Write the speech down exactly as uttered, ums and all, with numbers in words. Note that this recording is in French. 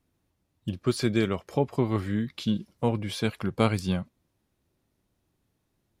Ils possédaient leur propre revue qui, hors du cercle parisien.